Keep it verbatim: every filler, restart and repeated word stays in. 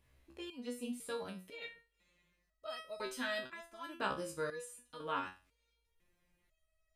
thing just seemed so unfair. But over time, I thought about this verse a lot.